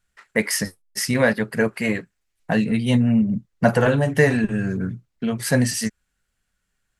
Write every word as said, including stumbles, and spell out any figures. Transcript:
excesivas. Yo creo que alguien, naturalmente el club se necesita